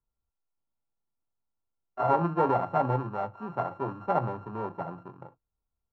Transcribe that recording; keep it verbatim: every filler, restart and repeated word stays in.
同一个两扇门里面，至少是有一扇门是没有讲解的。